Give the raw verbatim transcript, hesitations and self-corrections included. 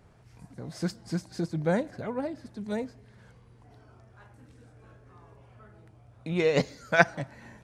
Sister, Sister, Sister Banks, all right, Sister Banks. Yeah.